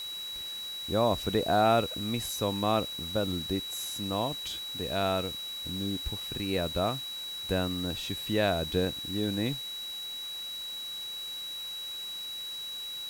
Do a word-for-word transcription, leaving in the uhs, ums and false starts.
Ja, för det är midsommar väldigt snart. Det är nu på fredag den tjugofjärde juni.